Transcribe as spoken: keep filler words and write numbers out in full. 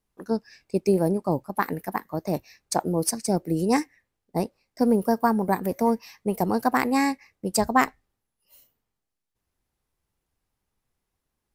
cơ. Thì tùy vào nhu cầu của các bạn, các bạn có thể chọn màu sắc cho hợp lý nhá. Đấy, thôi mình quay qua một đoạn vậy thôi. Mình cảm ơn các bạn nha. Mình chào các bạn.